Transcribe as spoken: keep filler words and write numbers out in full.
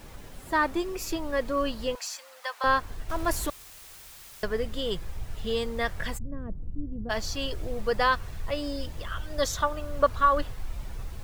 ꯆꯥꯗꯤꯡꯁꯤꯡ ꯑꯗꯨ ꯌꯦꯡꯁꯤꯟꯗꯕ ꯑꯃꯁꯨꯡ ꯗꯕꯗꯒꯤ ꯍꯦꯟꯅ ꯈꯥꯖꯅꯥ ꯊꯤꯔꯤꯕ ꯑꯁꯤ ꯎꯕꯗ ꯑꯩ ꯌꯥꯝꯅ ꯁꯥꯎꯅꯤꯡꯕ ꯐꯥꯎꯏ꯫